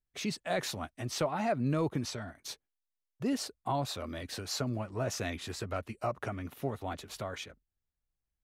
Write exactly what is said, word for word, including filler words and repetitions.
She's excellent, and so I have no concerns. This also makes us somewhat less anxious about the upcoming fourth launch of Starship.